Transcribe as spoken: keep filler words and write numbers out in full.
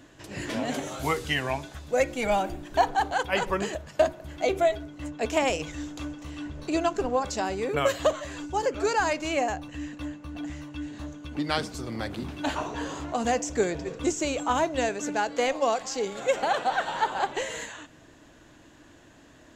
Work gear on. Work gear on. Apron. Apron. OK. You're not going to watch, are you? No. What a good idea. Be nice to them, Maggie. Oh, that's good. You see, I'm nervous about them watching.